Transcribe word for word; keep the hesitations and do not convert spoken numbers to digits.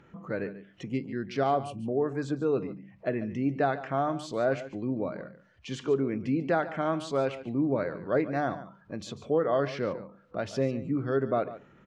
credit to get your jobs more visibility at Indeed.com slash Blue Wire. Just go to Indeed.com slash Blue Wire right now and support our show by saying you heard about